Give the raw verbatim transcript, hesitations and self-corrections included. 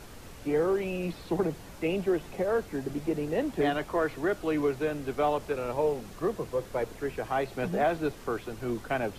scary, sort of dangerous character to be getting into. And, of course, Ripley was then developed in a whole group of books by Patricia Highsmith mm-hmm. as this person who kind of